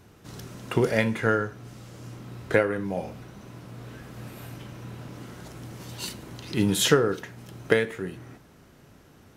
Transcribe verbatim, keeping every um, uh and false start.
to enter pairing mode. Insert battery.